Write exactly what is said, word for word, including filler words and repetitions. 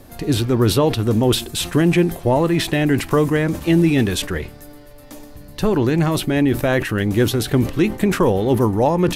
is the result of the most stringent quality standards program in the industry. Total in-house manufacturing gives us complete control over raw materials